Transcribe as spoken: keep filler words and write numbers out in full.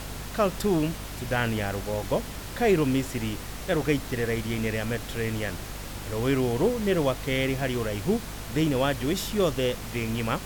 Khartoum, Sudan ya rũgongo, Cairo, Misiri, na rũgaitĩrĩra iria-inĩ rĩa Mediterranean. Rũĩ rũrũ nĩ rwa kerĩ harĩ ũraihu thĩinĩ wa njũĩ ciothe thĩ ng'ima